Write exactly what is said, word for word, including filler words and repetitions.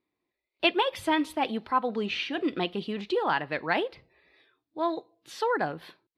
It makes sense that you probably shouldn't make a huge deal out of it, right? Well, sort of.